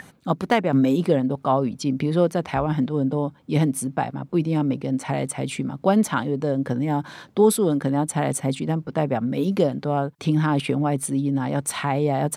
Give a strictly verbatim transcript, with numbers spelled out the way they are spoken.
哦，不代表每一个人都高语境。比如说在台湾很多人都也很直白嘛，不一定要每个人猜来猜去嘛。官场有的人可能要，多数人可能要猜来猜去，但不代表每一个人都要听他的弦外之音啊，要猜呀、啊，要